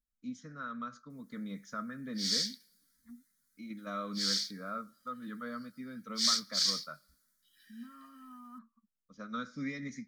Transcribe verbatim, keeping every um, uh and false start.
hice nada más como que mi examen de nivel y la universidad donde yo me había metido entró en bancarrota. No. O sea, no estudié ni siquiera